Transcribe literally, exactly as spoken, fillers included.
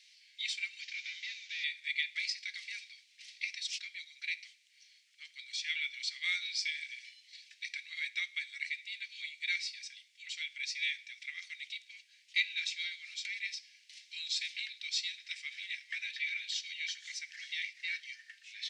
Y es una muestra también de, de que el país está cambiando. Este es un cambio concreto, ¿no? Cuando se habla de los avances, de, de esta nueva etapa en la Argentina, hoy, gracias al impulso del presidente, al trabajo en equipo, en la ciudad de Buenos Aires, once mil doscientas familias van a llegar al sueño de su casa propia este año.